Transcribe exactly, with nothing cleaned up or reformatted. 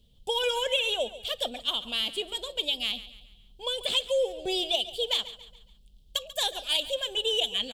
กูรู้ดีอยู่ถ้าเกิดมันออกมาชีวิตมันต้องเป็นยังไงมึงจะให้กูมีเด็กที่แบบต้องเจอกับอะไรที่มันไม่ดีอย่างนั้น